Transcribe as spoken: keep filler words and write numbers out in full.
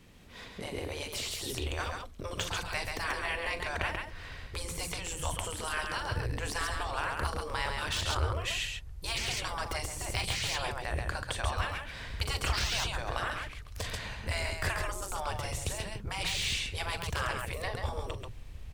yetiştiriliyor. Mutfak defterlerine göre bin sekiz yüz otuzlarda düzenli olarak alınmaya başlanmış. Yeşil domatesli ekşi yemeklere katıyorlar. Bir de turşu yapıyorlar. Ee, kırmızı domatesli beş yemek tarifini onun